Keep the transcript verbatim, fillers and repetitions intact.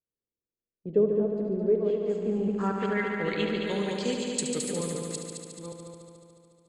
You don't have to be rich, skinny, popular, or even own a kid to perform